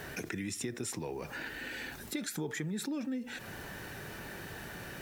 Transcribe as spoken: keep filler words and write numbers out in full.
как перевести это слово. Текст, в общем, несложный.